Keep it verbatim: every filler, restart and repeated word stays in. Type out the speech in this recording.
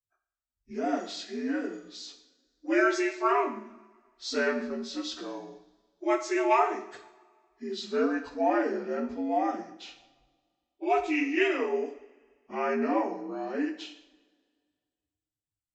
Yes, he is. Where's he from? San Francisco. What's he like? He's very quiet and polite. Lucky you. I know, right?